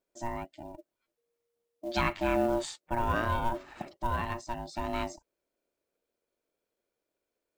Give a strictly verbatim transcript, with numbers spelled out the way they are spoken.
pensaba que ya que hemos probado todas las soluciones,